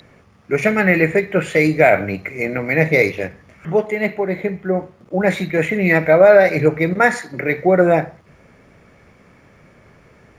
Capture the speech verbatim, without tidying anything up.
Lo llaman el efecto Zeigarnik, en homenaje a ella. Vos tenés, por ejemplo, una situación inacabada, es lo que más recuerda